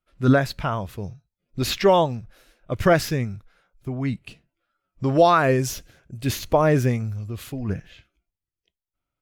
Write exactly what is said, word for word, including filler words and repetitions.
the less powerful. The strong oppressing the weak. The wise despising the foolish.